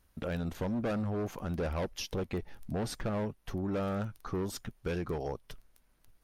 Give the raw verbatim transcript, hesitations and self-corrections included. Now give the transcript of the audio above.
und einen Fernbahnhof an der Hauptstrecke Moskau–Tula–Kursk–Belgorod.